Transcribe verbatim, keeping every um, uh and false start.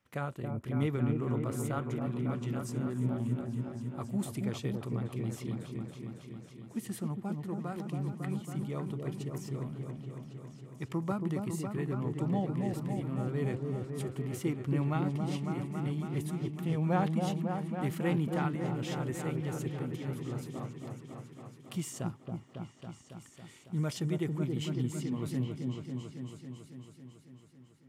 imprimevano il loro passaggio nell'immaginazione del mondo, acustica certo ma anche visiva. Queste sono quattro barche in crisi di autopercezione. È probabile che si credano automobili, aspirino ad avere sotto di sé pneumatici e, e sugli pneumatici dei freni tali da lasciare segni a serpentina sull'asfalto. Chissà, il marciapiede è qui vicinissimo, lo senti?